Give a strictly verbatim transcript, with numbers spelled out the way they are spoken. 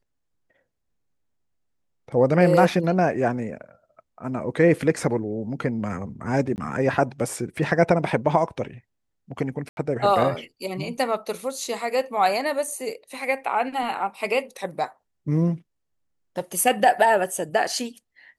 هو ده ما آه، يمنعش ان انا يعني انا اوكي فليكسبل، وممكن مع عادي مع اي حد، بس في حاجات انا بحبها اكتر يعني، ممكن يكون في حد ما اه اه بيحبهاش. يعني انت ما بترفضش حاجات معينة، بس في حاجات عنها، عن حاجات بتحبها. امم. طب تصدق بقى ما تصدقش،